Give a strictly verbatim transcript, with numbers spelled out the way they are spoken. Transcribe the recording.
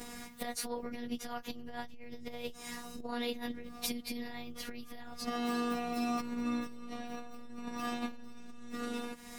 That's what we're going to be talking about here today. one eight hundred two two nine three thousand.